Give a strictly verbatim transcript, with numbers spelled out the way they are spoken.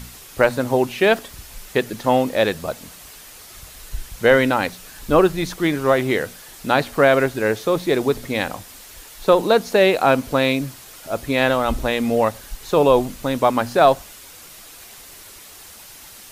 Press and hold shift, hit the tone edit button. Very nice. Notice these screens right here. Nice parameters that are associated with piano. So let's say I'm playing a piano and I'm playing more solo, playing by myself.